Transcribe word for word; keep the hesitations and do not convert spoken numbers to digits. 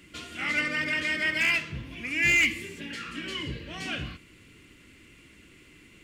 Luis! Two, one!